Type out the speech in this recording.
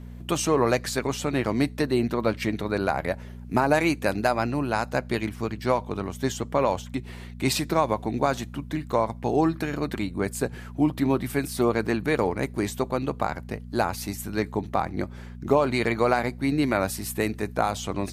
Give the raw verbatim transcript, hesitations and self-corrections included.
solo l'ex rossonero mette dentro dal centro dell'area, ma la rete andava annullata per il fuorigioco dello stesso Paloschi, che si trova con quasi tutto il corpo oltre Rodriguez, ultimo difensore del Verona, e questo quando parte l'assist del compagno. Gol irregolare quindi, ma l'assistente Tasso non